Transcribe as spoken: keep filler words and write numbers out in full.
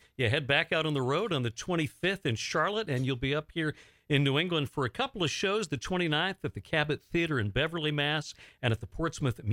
you head back out on the road on the twenty-fifth in Charlotte, and you'll be up here in New England for a couple of shows, the twenty-ninth at the Cabot Theater in Beverly, Mass, and at the Portsmouth